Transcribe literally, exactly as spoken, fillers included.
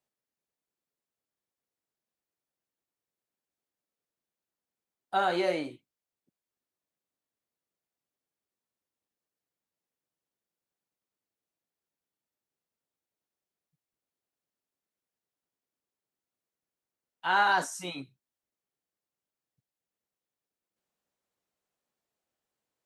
Ah, e aí? Ah, sim.